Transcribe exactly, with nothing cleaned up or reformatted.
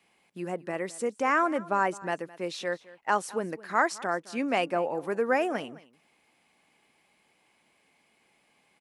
"You had better sit down," advised Mother Fisher, "else when the car starts you may go over the railing."